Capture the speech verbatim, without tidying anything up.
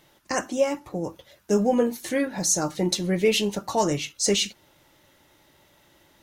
At the airport, the woman threw herself into revision for college so she